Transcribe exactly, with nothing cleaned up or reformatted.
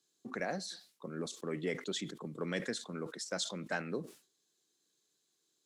lucras con los proyectos y te comprometes con lo que estás contando,